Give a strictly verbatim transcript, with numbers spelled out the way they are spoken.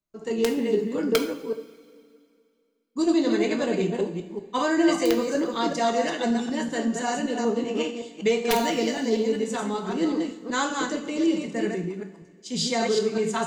ಏನು ತೆಗೆದುಕೊಂಡು ಗುರುವಿನ ಮನೆಗೆ ಬರಬೇಕು. ಅವರೊಡನೆ ಸೇವಕನು ಆಚಾರ್ಯರ ಅಂದಿನ ಸಂಸಾರ ನಿರ್ವಹಣೆಗೆ ಬೇಕಾದ ಎಲ್ಲ ನೈವೇದ್ಯ ಸಾಮಗ್ರಿಯನ್ನು ನಾಲ್ಕು ತಟ್ಟೆಯಲ್ಲಿ ಎತ್ತಿ ತರಬೇಕು. ಶಿಷ್ಯ ಗುರುವಿಗೆ